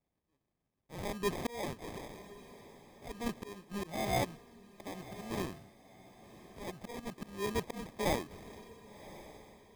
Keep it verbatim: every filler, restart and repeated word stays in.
and understand everything you have comes from me. I'm coming to you in the first place.